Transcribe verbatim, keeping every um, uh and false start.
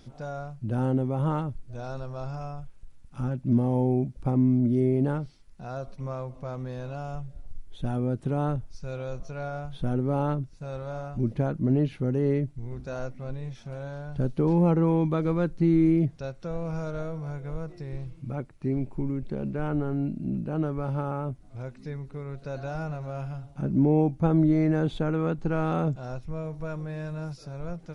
Danavaha Danavaha Atmaupamyena Atmaupamyena Savatra Saratra Sarva Sarva Bhutatmanishvare Bhutatmanishvare Tatoharo Bhagavati Tatoharo Bhagavati Bhaktim Kuruta Danavaha Bhaktim Kuruta Danavaha Atmaupamyena Sarvatra Atmaupamyena Sarvatra